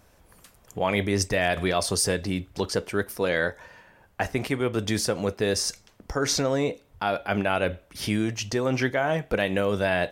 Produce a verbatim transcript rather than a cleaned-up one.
wanting to be his dad. We also said he looks up to Ric Flair. I think he'll be able to do something with this. Personally, I, I'm not a huge Dillinger guy, but I know that